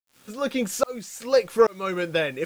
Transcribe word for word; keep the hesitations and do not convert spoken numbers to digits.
It was looking so slick for a moment then.